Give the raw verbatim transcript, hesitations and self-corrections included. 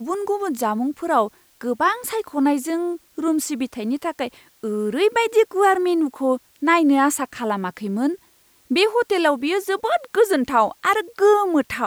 गुबुन गुबुन जामुंफोराव गोबां सायख'नायजों रुम सिबिथायनि थाखाय ओरैबायदि गुवार मेनुखौ नायनो आसा खालामाखैमोन। बे ह'टेलाव बेयो जोबोद गोजोनथाव आरो गोमोथाव!